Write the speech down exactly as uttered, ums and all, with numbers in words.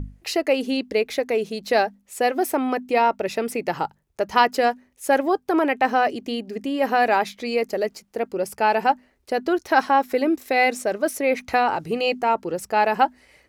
प्रेक्षकैः प्रेक्षकैः च सर्वसम्मत्या प्रशंसितः, तथा च सर्वोत्तमनटः इति द्वितीयः राष्ट्रिय चलच्चित्र पुरस्कारः, चतुर्थः फिल्म् फेर् सर्वश्रेष्ठ अभिनेता पुरस्कारः,